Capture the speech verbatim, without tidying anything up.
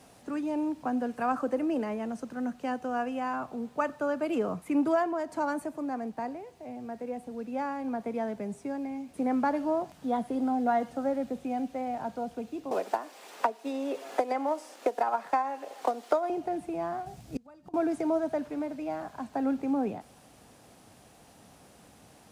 Construyen cuando el trabajo termina, ya a nosotros nos queda todavía un cuarto de periodo. Sin duda hemos hecho avances fundamentales en materia de seguridad, en materia de pensiones. Sin embargo, y así nos lo ha hecho ver el presidente a todo su equipo, ¿verdad? Aquí tenemos que trabajar con toda intensidad, igual como lo hicimos desde el primer día hasta el último día.